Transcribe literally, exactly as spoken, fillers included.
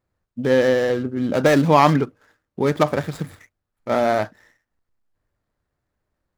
ب- بالاداء اللي هو عامله، ويطلع في الاخر صفر. ف